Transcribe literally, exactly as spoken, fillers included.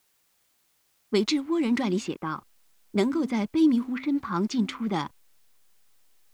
《韦志倭人传》里写道，能够在卑弥呼身旁进出的